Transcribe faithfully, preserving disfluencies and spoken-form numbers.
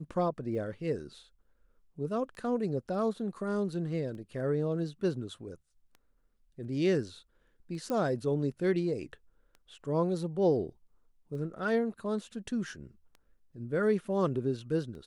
and property are his, without counting a thousand crowns in hand to carry on his business with. And he is, besides, only thirty-eight, strong as a bull, with an iron constitution, and very fond of his business.